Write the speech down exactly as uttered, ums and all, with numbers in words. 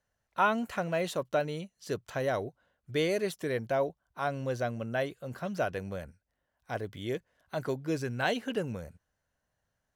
आं थांनाय सप्तानि जोबथायाव बे रेस्टुरेन्टाव आं मोजां मोननाय ओंखाम जादोंमोन आरो बेयो आंखौ गोजोन्नाय होदोंमोन।